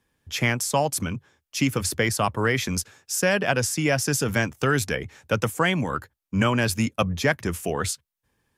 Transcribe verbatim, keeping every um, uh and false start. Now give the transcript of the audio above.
Chance Saltzman, chief of space operations, said at a C S I S event Thursday that the framework, known as the Objective Force,